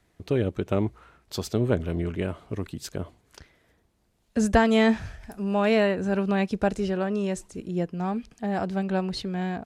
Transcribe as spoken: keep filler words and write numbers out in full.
To ja pytam, co z tym węglem, Julia Rokicka? Zdanie moje, zarówno jak i Partii Zieloni, jest jedno. Od węgla musimy